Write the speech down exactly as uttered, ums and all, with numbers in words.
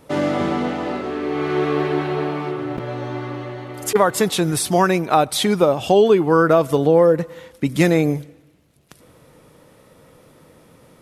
Let's give our attention this morning uh, to the holy word of the Lord, beginning